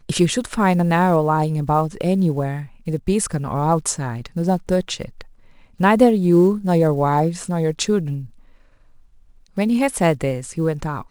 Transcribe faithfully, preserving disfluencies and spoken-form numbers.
If you should find an arrow lying about anywhere, in the piskun or outside, do not touch it, neither you, nor your wives, nor your children." When he had said this, he went out.